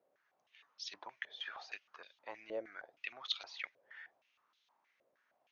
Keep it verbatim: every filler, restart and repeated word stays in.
C'est donc sur cette énième démonstration